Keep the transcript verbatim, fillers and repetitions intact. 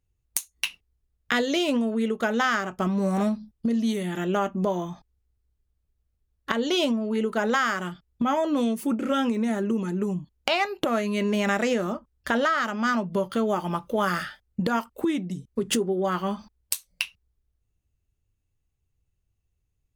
Aling owilu kalara pa munu me lyero alot boo. Aling owilu kalara ma onongo pud rangine alum alum. Ento i nge nino aryo kalara man oboke woko makwar dok kwidi ocubo woko.